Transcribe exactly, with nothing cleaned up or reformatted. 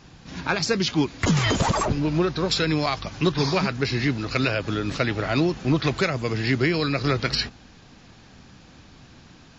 على حساب شكون؟ مرات رخصة يعني معاقة، نطلب واحد باش نجيب نخليها نخلي في الحانوت، ونطلب كرهبة باش نجيب هي ولا ناخذ لها تاكسي.